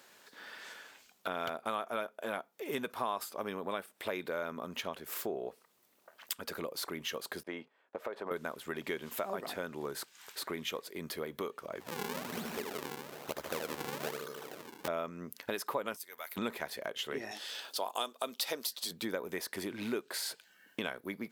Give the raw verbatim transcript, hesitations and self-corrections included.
Uh, and I, and I, and I, in the past, I mean, when I've played um, Uncharted four, I took a lot of screenshots because the, the photo mode in that was really good. In fact, oh, right. I turned all those screenshots into a book. Like, um, and it's quite nice to go back and look at it, actually. Yeah. So I'm I'm tempted to do that with this because it looks, you know, we, we